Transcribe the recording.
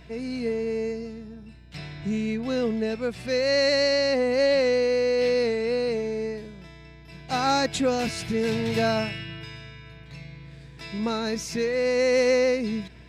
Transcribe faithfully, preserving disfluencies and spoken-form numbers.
Yeah, He will never fail. I trust in God, my Savior.